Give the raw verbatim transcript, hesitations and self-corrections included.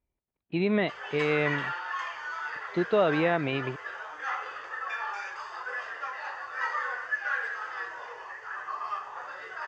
Y dime, em, tú todavía me dijiste